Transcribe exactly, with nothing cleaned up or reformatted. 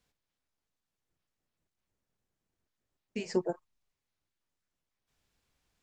Sí, súper.